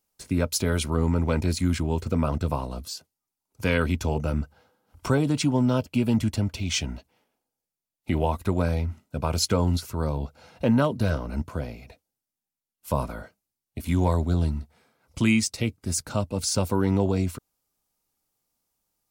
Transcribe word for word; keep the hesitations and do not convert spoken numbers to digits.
the upstairs room and went as usual to the Mount of Olives. There he told them, "Pray that you will not give in to temptation." He walked away, about a stone's throw, and knelt down and prayed. "Father, if you are willing, please take this cup of suffering away from me."